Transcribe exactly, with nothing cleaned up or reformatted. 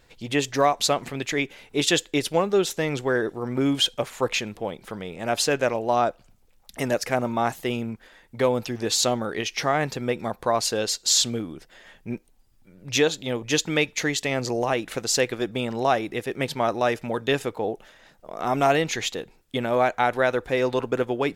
You just drop something from the tree. It's just, it's one of those things where it removes a friction point for me. And I've said that a lot, and that's kind of my theme going through this summer, is trying to make my process smooth. Just, you know, just to make tree stands light for the sake of it being light. If it makes my life more difficult, I'm not interested. You know, I, I'd rather pay a little bit of a weight